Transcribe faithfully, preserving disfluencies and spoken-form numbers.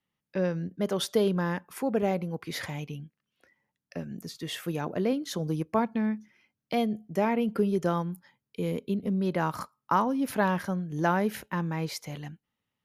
Um, met als thema voorbereiding op je scheiding. Um, dat is dus voor jou alleen, zonder je partner. En daarin kun je dan uh, in een middag al je vragen live aan mij stellen.